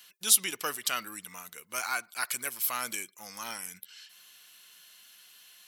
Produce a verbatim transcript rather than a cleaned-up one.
this would be the perfect time to read the manga, but I, I could never find it online.